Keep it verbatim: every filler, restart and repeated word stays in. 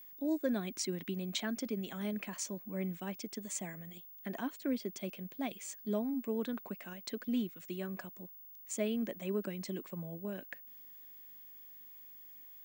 All the knights who had been enchanted in the Iron Castle were invited to the ceremony, and after it had taken place, Long, Broad and Quickeye took leave of the young couple, saying that they were going to look for more work.